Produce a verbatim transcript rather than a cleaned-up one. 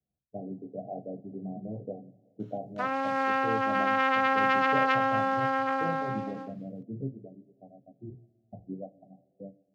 Lalu juga ada Gilimanuk dan sekitarnya seperti itu memang sampai juga katanya itu mau dibuat bandara juga di Bali Utara tapi alhamdulillah karena ada